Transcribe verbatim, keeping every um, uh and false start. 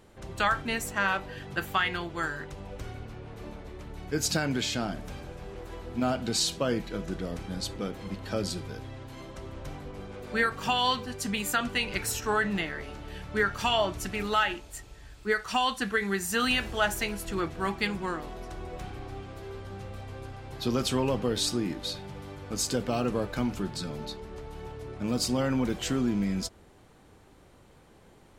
Darkness have the final word. It's time to shine. Not despite of the darkness, but because of it. We are called to be something extraordinary. We are called to be light. We are called to bring resilient blessings to a broken world. So let's roll up our sleeves. Let's step out of our comfort zones. And let's learn what it truly means